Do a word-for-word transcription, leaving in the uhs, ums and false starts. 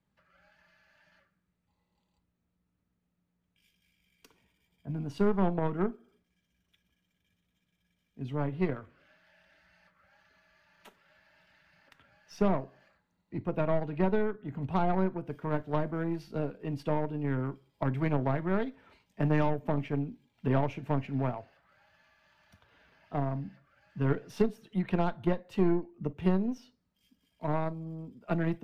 And then the servo motor is right here. So you put that all together, you compile it with the correct libraries uh, installed in your Arduino library, and they all function, they all should function well. Um, there, since you cannot get to the pins on underneath the